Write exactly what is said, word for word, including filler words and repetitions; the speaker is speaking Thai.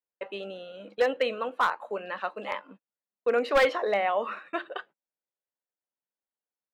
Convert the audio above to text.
ปีนี้เรื่องธีมต้องฝากคุณนะคะคุณแอมคุณต้องช่วยฉันแล้ว